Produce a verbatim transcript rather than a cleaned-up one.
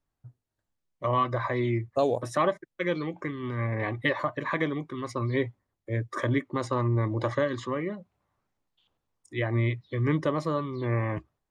اه ده حقيقي. طبعا. بس عارف الحاجة اللي ممكن آه، يعني ايه ح- إيه الحاجة اللي ممكن مثلا ايه آه، تخليك مثلا متفائل شوية؟ يعني ان انت مثلا